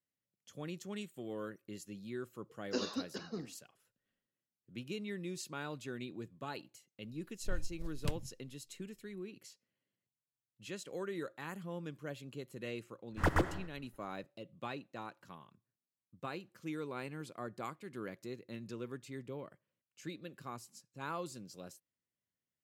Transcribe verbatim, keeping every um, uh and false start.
twenty twenty-four is the year for prioritizing yourself. Begin your new smile journey with Byte, and you could start seeing results in just two to three weeks. Just order your at-home impression kit today for only fourteen ninety-five at byte dot com. Byte clear liners are doctor-directed and delivered to your door. Treatment costs thousands less.